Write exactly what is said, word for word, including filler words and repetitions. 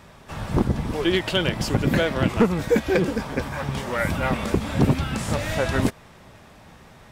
Do your clinics with the feather in them. Wear it down, right?